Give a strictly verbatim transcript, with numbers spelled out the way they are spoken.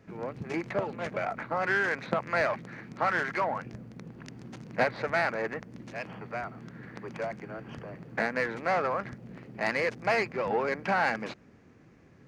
He told me about Hunter and something else. Hunter's going. That's Savannah, isn't it? That's Savannah, which I can understand. And there's another one, and it may go in time.